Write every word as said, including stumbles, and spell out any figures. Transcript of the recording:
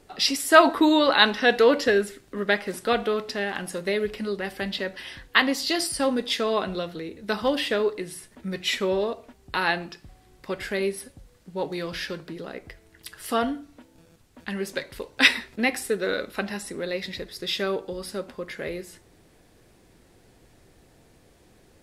She's so cool, and her daughter's Rebecca's goddaughter, and so they rekindle their friendship, and it's just so mature and lovely. The whole show is mature and portrays what we all should be like. Fun and respectful. Next to the fantastic relationships, the show also portrays